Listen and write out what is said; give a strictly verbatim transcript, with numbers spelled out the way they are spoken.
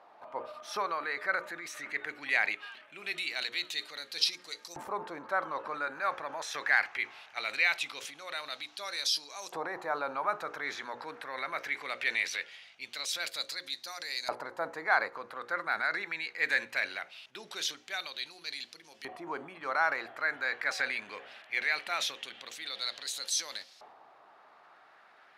Sono le caratteristiche peculiari. Lunedì alle venti e quarantacinque confronto interno col neopromosso Carpi. All'Adriatico finora una vittoria su Autorete al novantatreesimo contro la matricola pianese. In trasferta tre vittorie in altrettante gare contro Ternana, Rimini ed Entella. Dunque sul piano dei numeri il primo obiettivo è migliorare il trend casalingo. In realtà sotto il profilo della prestazione